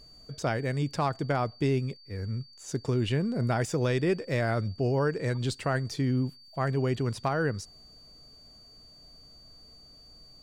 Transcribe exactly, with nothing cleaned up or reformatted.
website, and he talked about being in seclusion and isolated and bored and just trying to find a way to inspire himself.